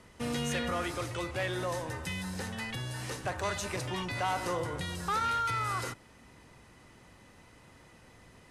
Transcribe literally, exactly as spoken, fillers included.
Se provi col coltello, t'accorgi che è spuntato. Ah!